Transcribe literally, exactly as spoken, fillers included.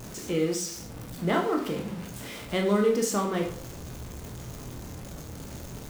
is networking and learning to sell my